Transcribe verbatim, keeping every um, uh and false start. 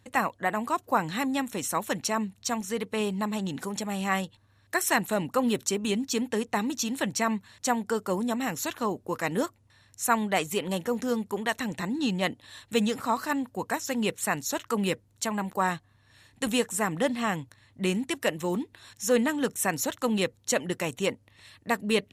tạo đã đóng góp khoảng hai mươi lăm phẩy sáu phần trăm trong giê đê pê năm hai nghìn không trăm hai mươi hai. Các sản phẩm công nghiệp chế biến chiếm tới tám mươi chín phần trăm trong cơ cấu nhóm hàng xuất khẩu của cả nước. Song đại diện ngành công thương cũng đã thẳng thắn nhìn nhận về những khó khăn của các doanh nghiệp sản xuất công nghiệp trong năm qua. Từ việc giảm đơn hàng đến tiếp cận vốn, rồi năng lực sản xuất công nghiệp chậm được cải thiện, đặc biệt